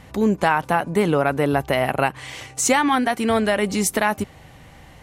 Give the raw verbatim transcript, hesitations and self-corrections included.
puntata dell'Ora della Terra. Siamo andati in onda registrati